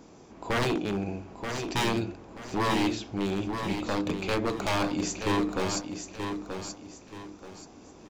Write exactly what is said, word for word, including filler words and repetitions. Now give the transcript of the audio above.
Going in still worries me because the cable car is still